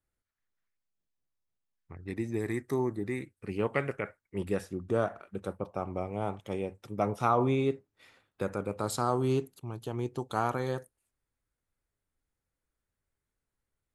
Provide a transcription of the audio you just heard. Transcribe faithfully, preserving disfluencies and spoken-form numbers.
Nah, jadi dari itu, jadi Riau kan dekat migas juga, dekat pertambangan, kayak tentang sawit, data-data sawit, semacam itu, karet.